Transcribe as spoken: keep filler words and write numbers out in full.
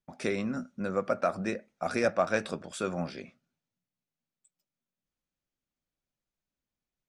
Kane ne va pas tarder à réapparaître pour se venger.